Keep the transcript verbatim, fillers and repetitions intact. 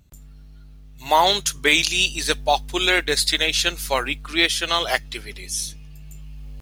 Mount Bailey is a popular destination for recreational activities.